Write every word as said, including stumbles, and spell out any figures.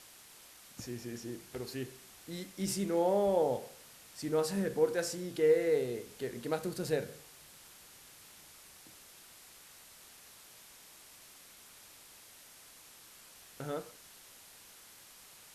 Sí, sí, sí, pero sí. Y, y si no, si no haces deporte así, ¿qué, qué, qué más te gusta hacer? Ajá.